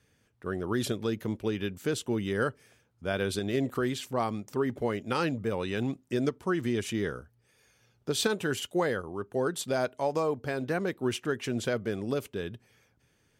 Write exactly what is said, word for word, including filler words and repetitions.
during the recently completed fiscal year. That is an increase from three point nine billion dollars in the previous year. The Center Square reports that although pandemic restrictions have been lifted,